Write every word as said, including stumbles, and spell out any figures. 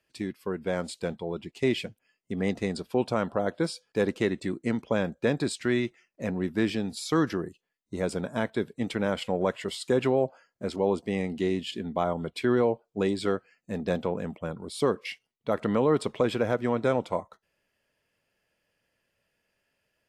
Institute for Advanced Dental Education. He maintains a full-time practice dedicated to implant dentistry and revision surgery. He has an active international lecture schedule, as well as being engaged in biomaterial, laser, and dental implant research. Doctor Miller, it's a pleasure to have you on Dental Talk.